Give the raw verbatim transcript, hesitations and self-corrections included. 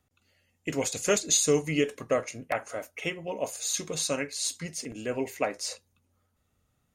It was the first Soviet production aircraft capable of supersonic speeds in level flight.